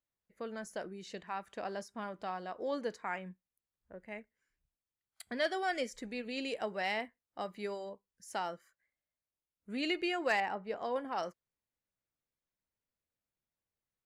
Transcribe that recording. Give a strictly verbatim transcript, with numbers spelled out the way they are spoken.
gratefulness that we should have to Allah subhanahu wa ta'ala all the time. Okay. Another one is to be really aware of yourself. Really be aware of your own health.